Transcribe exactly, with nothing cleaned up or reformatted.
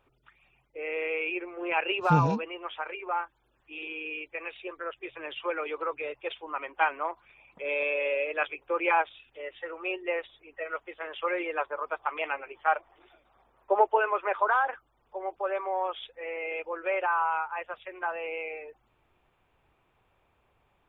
eh, ir muy arriba uh-huh. o venirnos arriba y tener siempre los pies en el suelo. Yo creo que, que es fundamental, ¿no? Eh, en las victorias eh, ser humildes y tener los pies en el suelo, y en las derrotas también analizar cómo podemos mejorar, cómo podemos eh, volver a, a esa senda de